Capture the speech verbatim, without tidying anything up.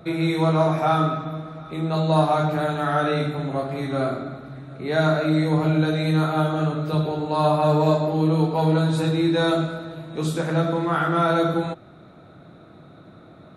والأرحام إن الله كان عليكم رقيبا. يا أيها الذين آمنوا اتقوا الله وقولوا قولا سديدا يصلح لكم أعمالكم